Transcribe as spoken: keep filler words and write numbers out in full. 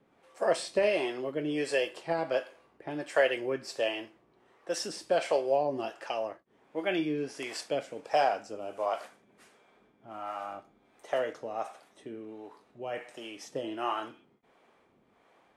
For our stain, we're going to use a Cabot penetrating wood stain. This is special walnut color. We're going to use these special pads that I bought, uh, terry cloth, to wipe the stain on.